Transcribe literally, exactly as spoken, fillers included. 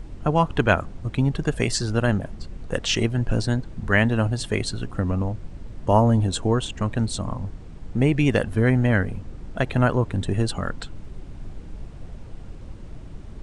I walked about, looking into the faces that I met, that shaven peasant, branded on his face as a criminal, bawling his hoarse, drunken song. Maybe that very Mary, I cannot look into his heart.